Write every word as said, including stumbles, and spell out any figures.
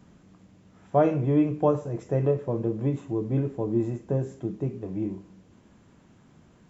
five viewing pods extended from the bridge were built for visitors to take the view